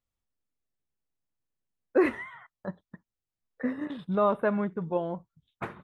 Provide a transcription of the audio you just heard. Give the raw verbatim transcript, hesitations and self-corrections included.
Nossa, é muito bom.